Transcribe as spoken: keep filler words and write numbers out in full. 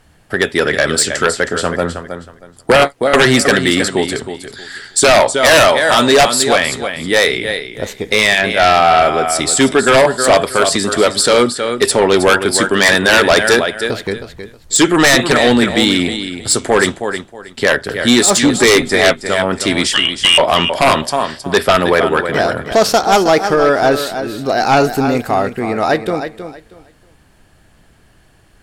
Forget the other guy, Mister Terrific or something. Well, whoever he's going to be, he's cool too. So, Arrow on the upswing, yay! And uh, let's see, Supergirl, saw the first season two episodes. It totally worked with Superman in there, liked it. That's good. Superman can only be a supporting character. He is too big to have his own T V show. I'm pumped they found a way to work it in. Plus, I like her as as the main character. You know, I don't.